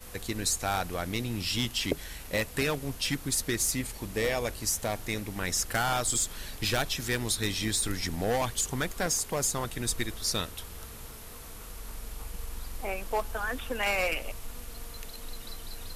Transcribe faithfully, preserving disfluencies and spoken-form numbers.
aqui no estado, a meningite, é, tem algum tipo específico dela que está tendo mais casos? Já tivemos registros de mortes? Como é que está a situação aqui no Espírito Santo? É importante, né,